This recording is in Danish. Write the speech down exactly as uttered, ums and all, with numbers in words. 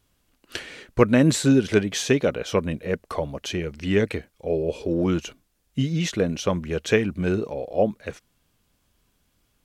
På den anden side er det slet ikke sikkert, at sådan en app kommer til at virke overhovedet. I Island, som vi har talt med og om, er